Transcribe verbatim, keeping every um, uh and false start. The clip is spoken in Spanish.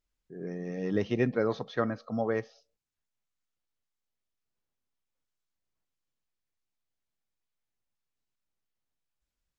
eh, elegir entre dos opciones, ¿cómo ves?